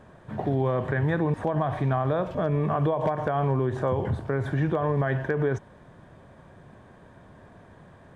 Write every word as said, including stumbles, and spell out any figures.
cu premierul în forma finală. În a doua parte a anului sau spre sfârșitul anului mai trebuie